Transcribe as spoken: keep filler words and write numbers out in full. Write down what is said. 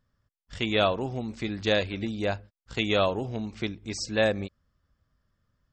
خيارهم في الجاهلية خيارهم في الإسلام.